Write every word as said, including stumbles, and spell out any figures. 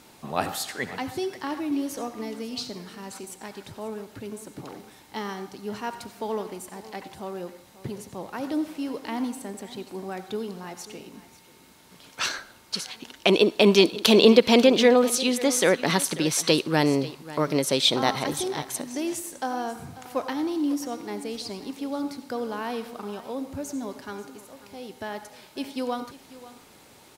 live stream. I think every news organization has its editorial principle, and you have to follow this ed editorial principle. I don't feel any censorship when we're doing live stream. Just, and and can independent journalists use this, or it has to be a state-run organization that uh, has I think access? This, uh, for any news organization, if you want to go live on your own personal account, it's okay. But if you want